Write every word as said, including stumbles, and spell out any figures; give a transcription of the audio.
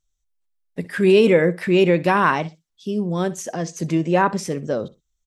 The creator, creator God, he wants us to do the opposite of those.